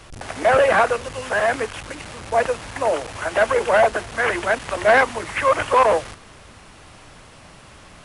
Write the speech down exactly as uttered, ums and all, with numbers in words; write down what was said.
Mary had a little lamb, its fleece was white as snow, and everywhere that Mary went, the lamb was sure to go.